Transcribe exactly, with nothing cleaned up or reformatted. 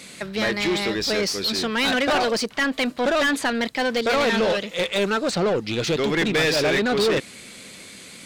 Avviene, ma è giusto che questo, sia così. Insomma, io non ricordo però, così tanta importanza però, al mercato degli però allenatori. È, lo, è una cosa logica, cioè dovrebbe tu prima essere l'allenatore così.